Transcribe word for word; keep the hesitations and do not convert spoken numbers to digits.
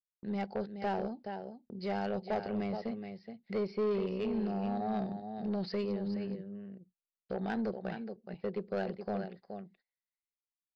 me ha costado, me ha costado ya a los ya cuatro, los meses, cuatro meses decidí no, no seguir, no seguir tomando, tomando pues, pues, este tipo de alcohol. De alcohol.